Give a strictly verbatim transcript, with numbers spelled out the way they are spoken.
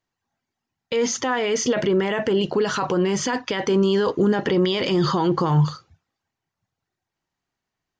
Esta es la primera película japonesa que ha tenido una premiere en Hong Kong.